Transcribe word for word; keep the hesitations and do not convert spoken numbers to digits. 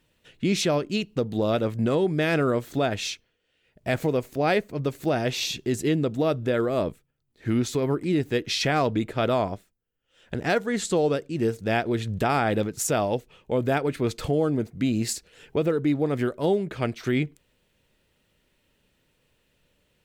Ye shall eat the blood of no manner of flesh, and for the life of the flesh is in the blood thereof. Whosoever eateth it shall be cut off. And every soul that eateth that which died of itself, or that which was torn with beasts, whether it be one of your own country,